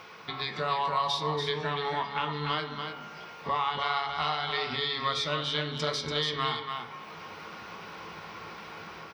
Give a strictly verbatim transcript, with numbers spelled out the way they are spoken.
عبدك ورسولك محمد وعلى آله وسلم تسليما.